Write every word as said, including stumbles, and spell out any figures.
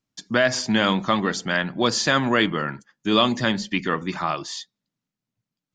The best-known congressman was Sam Rayburn, the longtime Speaker of the House.